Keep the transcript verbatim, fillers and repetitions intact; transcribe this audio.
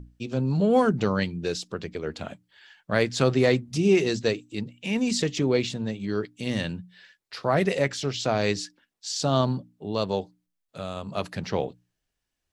even more during this particular time, right? So the idea is that in any situation that you're in, try to exercise some level um, of control.